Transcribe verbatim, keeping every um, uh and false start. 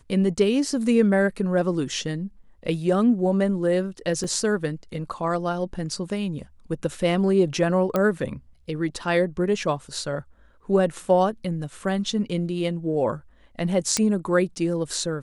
In the days of the American Revolution, a young woman lived as a servant in Carlisle, Pennsylvania, with the family of General Irving, a retired British officer who had fought in the French and Indian War and had seen a great deal of service.